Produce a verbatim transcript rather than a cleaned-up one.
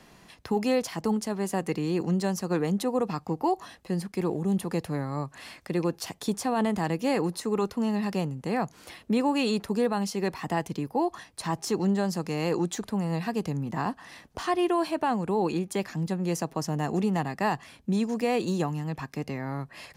독일 자동차 회사들이 운전석을 왼쪽으로 바꾸고 변속기를 오른쪽에 둬요. 그리고 자, 기차와는 다르게 우측으로 통행을 하게 했는데요. 미국이 이 독일 방식을 받아들이고 좌측 운전석에 우측 통행을 하게 됩니다. 팔일오 해방으로 일제강점기에서 벗어난 우리나라가 미국의 이 영향을 받게 돼요.